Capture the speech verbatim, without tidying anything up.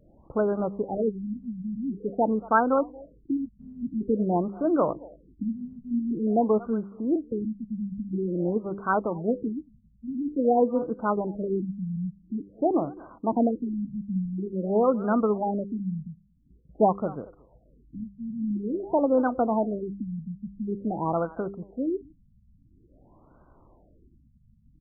player na si Irene sa semifinals in men's singles. Number three seed, the naval title booking, the rising Italian player Sinner, nakamaking world number one at Djokovic. Talaga ng panahon ng na araw at thirty-three.